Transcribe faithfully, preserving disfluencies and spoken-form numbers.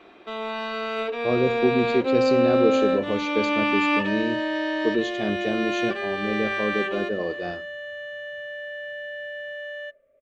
کار خوبی که کسی نباشه باهاش قسمتش کنی، خودش کم کم میشه عامل حال بد آدم.